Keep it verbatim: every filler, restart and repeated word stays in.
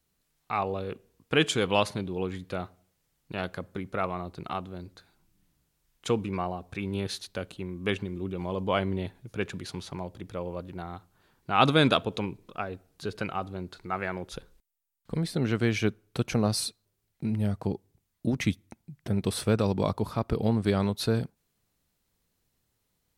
Ale prečo je vlastne dôležitá nejaká príprava na ten advent? Čo by mala priniesť takým bežným ľuďom, alebo aj mne? Prečo by som sa mal pripravovať na, na advent a potom aj cez ten advent na Vianoce? Myslím, že vieš, že to, čo nás nejako učí tento svet, alebo ako chápe on Vianoce,